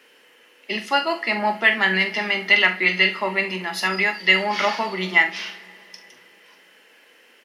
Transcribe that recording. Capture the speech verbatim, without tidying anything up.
El fuego quemó permanentemente la piel del joven dinosaurio de un rojo brillante.